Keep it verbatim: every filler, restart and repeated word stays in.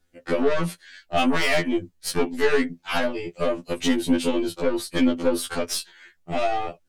go of. Um, Ray Agnew spoke very highly of, of James Mitchell in his post in the post cuts uh,